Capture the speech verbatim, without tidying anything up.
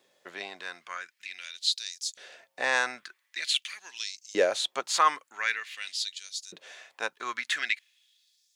intervened in by the United States? And the answer is probably yes, but some writer friends suggested that it would be too many